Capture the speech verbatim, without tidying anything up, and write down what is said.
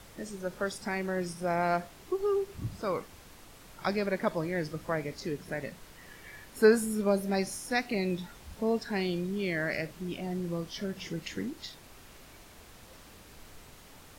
This is a first timer's, uh, woohoo. So I'll give it a couple of years before I get too excited. So this was my second full-time year at the annual church retreat.